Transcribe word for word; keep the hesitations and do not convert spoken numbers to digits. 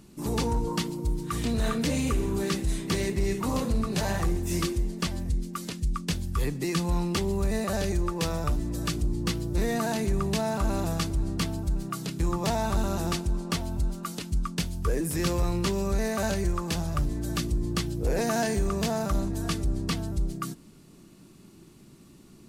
Nambiwe baby good night. Baby wangu where are you are? Where are you are? You are. Benzi wangu where are you are? Where are you are?